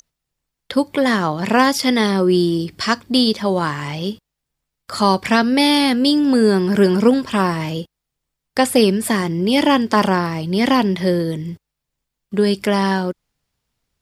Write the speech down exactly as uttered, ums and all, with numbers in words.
ทุกเหล่าราชนาวีภักดีถวายขอพระแม่มิ่งเมืองเรืองรุ่งพรายเกษมสันต์นิรันตรายนิรันดร์เทินด้วยเกล้า